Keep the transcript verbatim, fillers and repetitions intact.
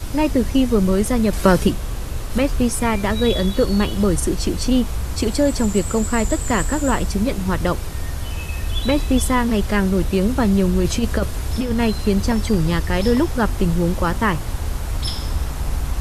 Ngay từ khi vừa mới gia nhập vào thị Betvisa đã gây ấn tượng mạnh bởi sự chịu chi, chịu chơi trong việc công khai tất cả các loại chứng nhận hoạt động. Betvisa ngày càng nổi tiếng và nhiều người truy cập, điều này khiến trang chủ nhà cái đôi lúc gặp tình huống quá tải.